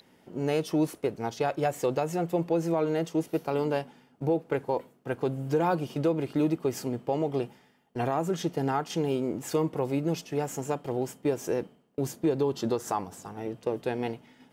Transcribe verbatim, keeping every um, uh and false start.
neću uspjeti. Znači, ja, ja se odazivam tvom pozivu, ali neću uspjeti, ali onda je Bog preko, preko dragih i dobrih ljudi koji su mi pomogli na različite načine i svojom providnošću ja sam zapravo uspio, se, uspio doći do samostana i to, to je meni